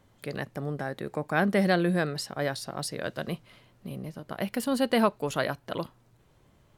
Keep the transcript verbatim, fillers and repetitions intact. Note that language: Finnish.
että mun täytyy koko ajan tehdä lyhyemmässä ajassa asioita, niin, niin, niin tota, ehkä se on se tehokkuusajattelu.